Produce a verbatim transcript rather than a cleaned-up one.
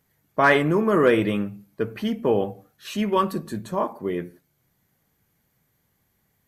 by enumerating the people she wanted to talk with.